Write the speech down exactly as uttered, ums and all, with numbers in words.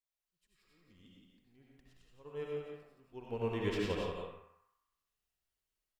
নির্দিষ্ট ধরনের উপর মনোনিবেশ করা।